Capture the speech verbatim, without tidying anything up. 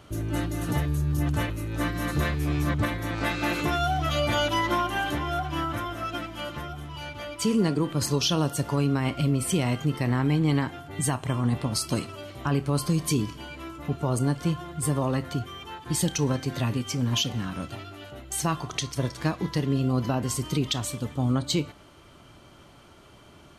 Ciljna grupa slušalaca kojima je emisija Etnika namenjena zapravo ne postoji, ali postoji cilj – upoznati, zavoleti i sačuvati tradiciju našeg naroda. Svakog četvrtka u terminu od dvadeset tri časa do ponoći